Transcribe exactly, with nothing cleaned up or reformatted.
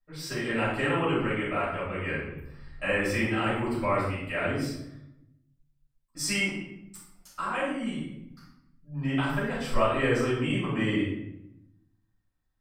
See, and I kind of want to bring it back up again, uh, saying I go to bars and meet guys. See, I, I think I try, yeah, it's like me and my mate,